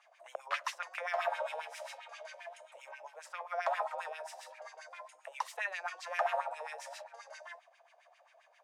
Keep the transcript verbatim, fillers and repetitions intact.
You said that I'm jealous.